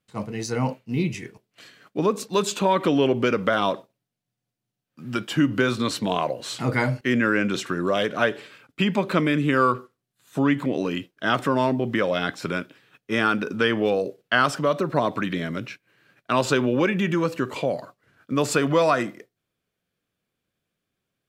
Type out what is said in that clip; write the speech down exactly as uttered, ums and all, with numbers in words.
companies that don't need you. Well, let's let's talk a little bit about the two business models okay. in your industry, right? I people come in here frequently after an automobile accident, and they will ask about their property damage, and I'll say, well, what did you do with your car? And they'll say, well, I